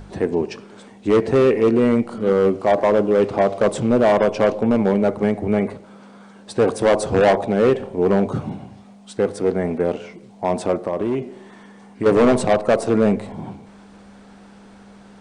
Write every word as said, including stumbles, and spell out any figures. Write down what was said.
թե ոչ։ Եթե ելի ենք կատարելու այդ հատկացումները, առաջարկում եմ, օրինակ մենք ունենք ստեղծված հողակներ, որոնք ստեղծվել են դեռ անցյալ տարի, եւ որոնց հատկացրել ենք